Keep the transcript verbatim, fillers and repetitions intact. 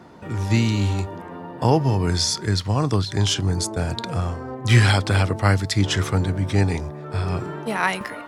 The oboe is, is one of those instruments that um, you have to have a private teacher from the beginning. Uh, Yeah, I agree.